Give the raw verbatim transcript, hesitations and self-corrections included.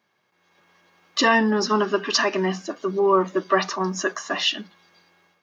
Joan was one of the protagonists of the War of the Breton Succession.